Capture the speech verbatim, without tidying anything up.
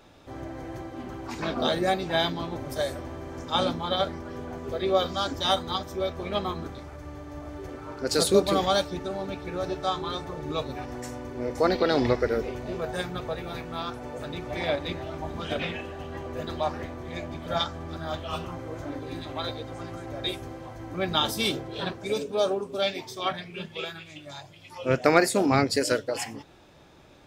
અને કાળિયાની જાયામામાં ફસાયેલો. હાલ અમારા પરિવારના ચાર નામ સિવાય કોઈનો નામ નથી. અચ્છા, શું પણ અમારા ખેતરમાં અમે ખેડવા જતા અમારા ઉપર હુમલો કર્યો. કોને કોને હુમલો કર્યો? એ બધા એમના પરિવાર, એમના અનિક કે અનિક મોહમ્મદ અનિક, એના બાપ એક દીકરા અને અમારા ખેતરમાં ગાડી અમે નાસી અને પિરોજપુરા રોડ ઉપર આવીને એકસો આઠ એમ્બ્યુલન્સ બોલાવીને અમે અહીંયા આવ્યા. તમારી શું માંગ છે સરકાર સામે?